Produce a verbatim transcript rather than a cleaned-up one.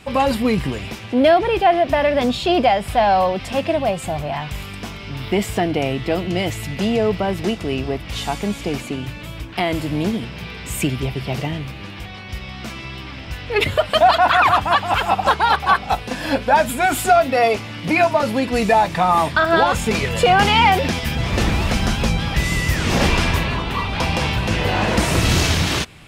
Buzz Weekly. Nobody does it better than she does, so take it away, Sylvia. This Sunday, don't miss V O Buzz Weekly with Chuck and Stacy. And me, Silvia Villagrán. That's this Sunday, V O Buzz Weekly dot com. Uh-huh. We'll see you there. Tune in.